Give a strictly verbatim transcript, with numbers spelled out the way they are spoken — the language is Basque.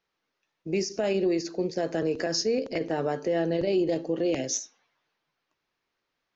Bizpahiru hizkuntzatan ikasi eta batean ere irakurri ez.